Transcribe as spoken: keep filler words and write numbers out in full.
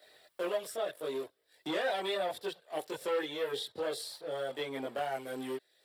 alongside for you? Yeah, I mean, after after thirty years plus uh, being in a band, and you